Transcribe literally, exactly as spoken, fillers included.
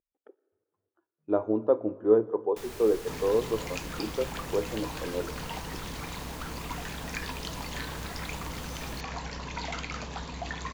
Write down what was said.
La Junta cumplió el propósito de que todos los congresistas fuesen españoles.